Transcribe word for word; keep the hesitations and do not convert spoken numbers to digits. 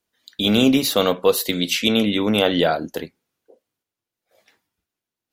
I nidi sono posti vicini gli uni agli altri.